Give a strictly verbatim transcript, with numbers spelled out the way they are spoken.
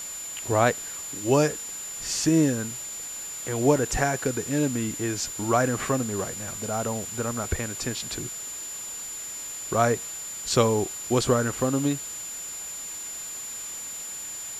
right? What sin and what attack of the enemy is right in front of me right now that I don't, that I'm not paying attention to, right? So what's right in front of me?